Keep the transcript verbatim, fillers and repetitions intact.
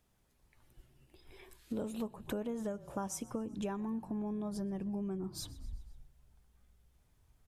Los locutores del clásico llaman como unos energúmenos.